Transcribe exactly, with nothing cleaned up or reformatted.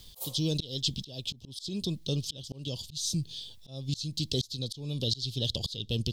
dazugehören, die L G B T I Q plus sind und dann vielleicht wollen die auch wissen, äh, wie sind die Destinationen, weil sie sich vielleicht auch selber in